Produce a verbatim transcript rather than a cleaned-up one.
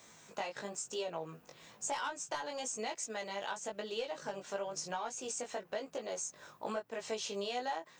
Tuigens teen hom. Sy aanstelling is niks minder as 'n belediging vir ons nasie se verbintenis om 'n professionele,